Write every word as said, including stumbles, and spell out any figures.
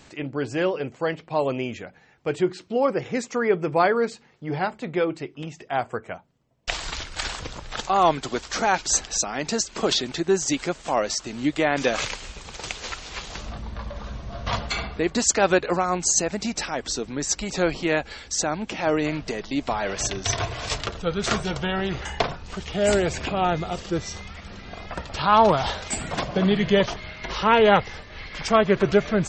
in Brazil and French Polynesia. But to explore the history of the virus, you have to go to East Africa. Armed with traps, scientists push into the Zika forest in Uganda. They've discovered around seventy types of mosquito here, some carrying deadly viruses. So this is a very precarious climb up this tower. They need to get high up to try to get the difference